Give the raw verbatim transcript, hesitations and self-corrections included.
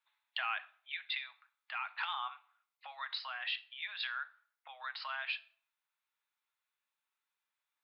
dot youtube dot com forward slash user forward slash